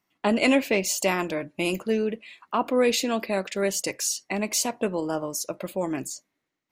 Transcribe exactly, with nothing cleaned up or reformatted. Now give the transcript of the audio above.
An interface standard may include operational characteristics and acceptable levels of performance.